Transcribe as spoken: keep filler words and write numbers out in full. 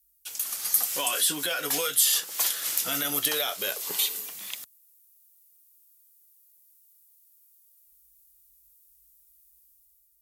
Right, so we'll go to the woods and then we'll do that bit.